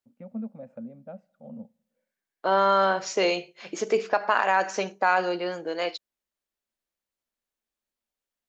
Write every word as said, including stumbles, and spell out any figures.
Porque eu, quando eu começo a ler, me dá sono. Ah, sei. E você tem que ficar parado, sentado, olhando, né?